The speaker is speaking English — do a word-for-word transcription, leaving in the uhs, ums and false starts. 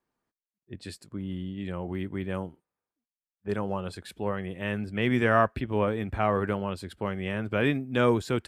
it just we you know we we don't they don't want us exploring the ends. Maybe there are people in power who don't want us exploring the ends, but I didn't know so